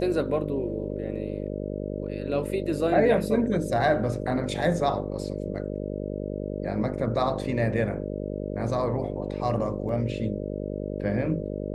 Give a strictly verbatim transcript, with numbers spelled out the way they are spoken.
تنزل برضو يعني، لو في ديزاين ايوه بيحصل. بتنزل ساعات، بس انا مش عايز اقعد اصلا في المكتب. يعني المكتب ده اقعد فيه نادرا، انا عايز اقعد اروح واتحرك وامشي، فاهم؟